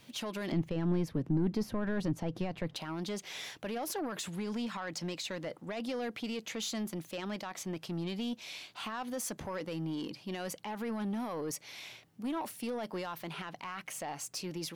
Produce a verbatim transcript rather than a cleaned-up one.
children and families with mood disorders and psychiatric challenges, but he also works really hard to make sure that regular pediatricians and family docs in the community have the support they need. You know, as everyone knows, we don't feel like we often have access to these